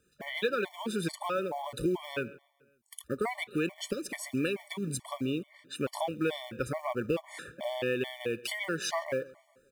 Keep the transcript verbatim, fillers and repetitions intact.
Et là, dans le numéro Suicide Squad, on retrouve euh, encore Harley Quinn. Je pense que c'est le même tout du premier. Je me trompe, là, personne ne m'en rappelle pas. Euh, le Killer Shark. Euh,